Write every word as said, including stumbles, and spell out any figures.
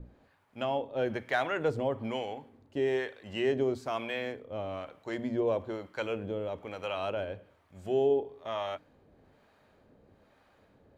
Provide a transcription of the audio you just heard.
now the camera does not know कि ये जो सामने uh, कोई भी जो आपके कलर जो आपको नज़र आ रहा है वो uh,